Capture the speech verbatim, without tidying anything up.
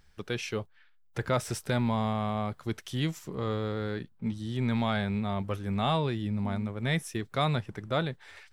про те, що така система квитків, її немає на Берлінале, її немає на Венеції, в Каннах і так далі.